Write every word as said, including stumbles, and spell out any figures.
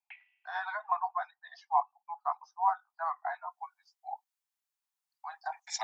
آه، لغايه ما نروح بقى نتناقش مع الدكتور في المشروع اللي قدامك معانا كل اسبوع وانت